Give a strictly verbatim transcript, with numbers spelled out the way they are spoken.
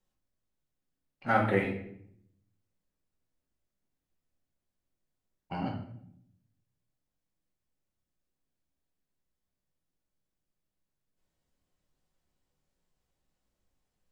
Ah, ok. Ajá.